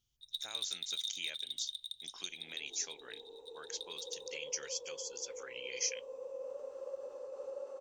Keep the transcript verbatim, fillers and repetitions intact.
Thousands of Kievans, including many children, were exposed to dangerous doses of radiation.